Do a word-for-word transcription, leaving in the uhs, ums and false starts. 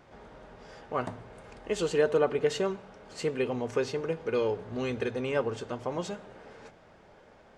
Bueno, eso sería toda la aplicación. Simple como fue siempre, pero muy entretenida, por eso tan famosa.